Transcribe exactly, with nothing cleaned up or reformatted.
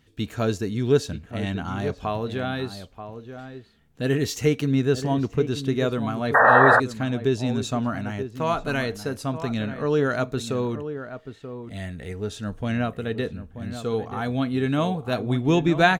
because that you listen. Because and, you I listen. and I apologize that it has taken me this long to put this together. My life always gets kind of busy in the summer, and I had thought that I had said something in an earlier episode, and a listener pointed out that I didn't. And so I want you to know that we will be back